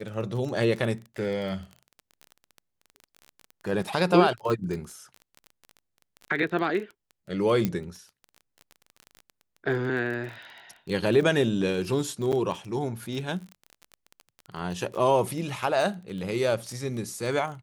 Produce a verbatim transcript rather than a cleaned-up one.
الهارد هوم هي كانت آه، كانت حاجه تبع قول الوايلدنجز. حاجه تبع ايه. الوايلدنجز آه... يا غالبا ال- جون سنو راح لهم فيها عشان اه في الحلقه اللي هي في سيزون السابع